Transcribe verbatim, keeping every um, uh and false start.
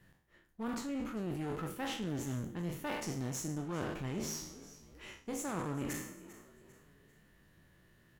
Want to improve your professionalism and effectiveness in the workplace? This album